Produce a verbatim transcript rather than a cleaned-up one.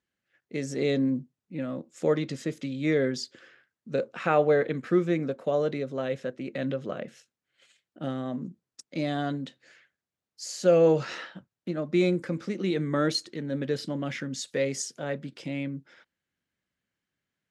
is in, you know, forty to fifty years, the how we're improving the quality of life at the end of life. Um, and so, you know, being completely immersed in the medicinal mushroom space, I became